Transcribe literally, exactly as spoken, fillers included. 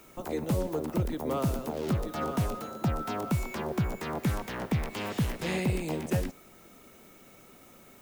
Walking home a crooked mile, crooked mile. Paying attention.